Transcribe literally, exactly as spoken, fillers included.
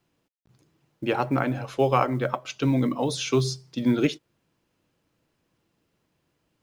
Wir hatten eine hervorragende Abstimmung im Ausschuss, die den Richt